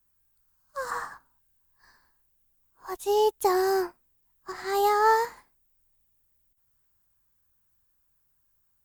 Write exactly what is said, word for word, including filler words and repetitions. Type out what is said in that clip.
おじいちゃん、おはよう。